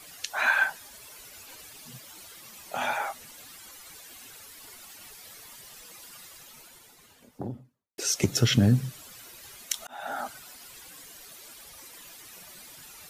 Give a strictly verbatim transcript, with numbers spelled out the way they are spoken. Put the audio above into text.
Das geht so schnell.